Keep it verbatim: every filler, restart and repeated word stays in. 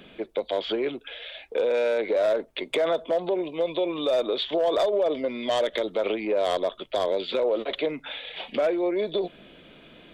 التفاصيل. كانت منذ منذ الأسبوع الأول من المعركة البرية على قطاع غزة، ولكن ما يريده